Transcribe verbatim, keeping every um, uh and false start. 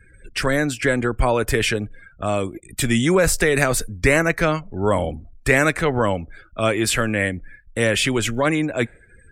transgender politician uh, to the U S State House, Danica Roem. Danica Roem uh, is her name. Uh, she was running a